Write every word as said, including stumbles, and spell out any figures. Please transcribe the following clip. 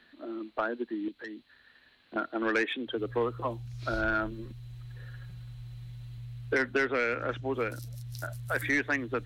uh, by the D U P uh, in relation to the protocol. Um, there, there's, a, I suppose, a, a few things that